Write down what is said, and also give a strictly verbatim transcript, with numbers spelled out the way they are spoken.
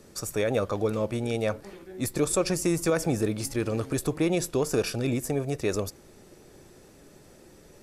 в состоянии алкогольного опьянения. Из трёхсот шестидесяти восьми зарегистрированных преступлений сто совершены лицами в нетрезвом